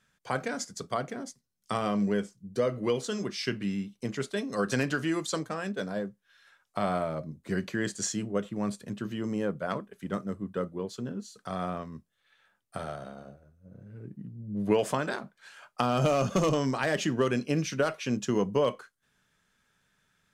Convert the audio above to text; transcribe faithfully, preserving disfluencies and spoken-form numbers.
podcast. It's a podcast um, with Doug Wilson, which should be interesting, or it's an interview of some kind. And I'm uh, very curious to see what he wants to interview me about. If you don't know who Doug Wilson is, um, uh, we'll find out. Um, I actually wrote an introduction to a book